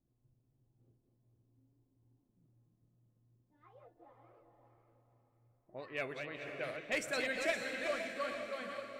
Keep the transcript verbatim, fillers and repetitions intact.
Well, yeah, which way should we go? Hey, Stella, you're in ten! Keep going, keep going, keep going!